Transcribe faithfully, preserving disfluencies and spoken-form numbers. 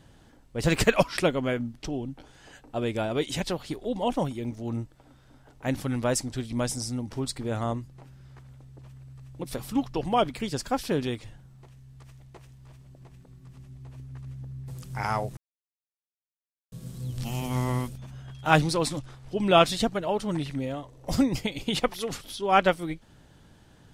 Weil ich hatte keinen Ausschlag an meinem Ton. Aber egal. Aber ich hatte doch hier oben auch noch irgendwo einen, einen von den Weißen getötet, die meistens ein Impulsgewehr haben. Und verflucht doch mal, wie kriege ich das Kraftfeld weg? Au. Ah, ich muss außen rumlatschen. Ich habe mein Auto nicht mehr. Und ich habe so, so hart dafür ge...